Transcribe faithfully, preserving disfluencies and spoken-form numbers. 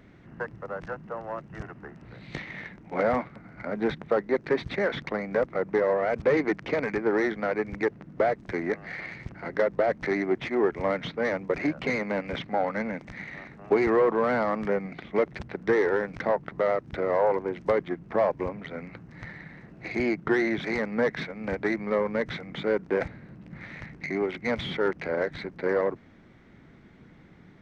sick, but I just don't want you to be sick. Well, I just, if I get this chest cleaned up, I'd be all right. David Kennedy, the reason I didn't get back to you, mm-hmm. I got back to you, but you were at lunch then, but he yes. came in this morning, and mm-hmm. we rode around and looked at the deer and talked about uh, all of his budget problems, and he agrees, he and Nixon, that even though Nixon said uh, he was against surtax, that they ought to